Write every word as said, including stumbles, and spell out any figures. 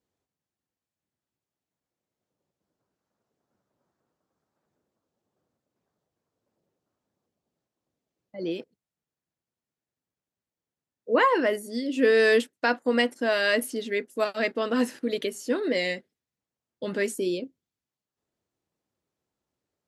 Allez. Ouais, vas-y, je je peux pas promettre, heu, si je vais pouvoir répondre à tous les questions, mais on peut essayer.